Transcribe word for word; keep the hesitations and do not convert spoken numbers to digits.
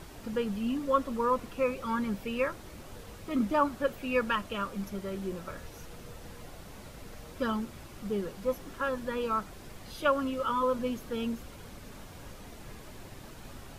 to be, do you want the world to carry on in fear? Then don't put fear back out into the universe. Don't do it. Just because they are showing you all of these things,